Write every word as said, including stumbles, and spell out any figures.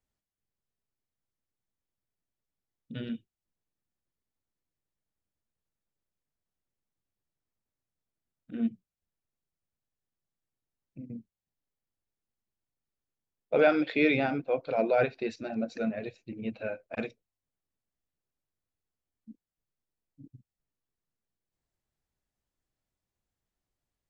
مم. مم. مم. طب يا عم خير يا عم، توكل على الله. عرفت اسمها مثلا، عرفت دنيتها، عرفت.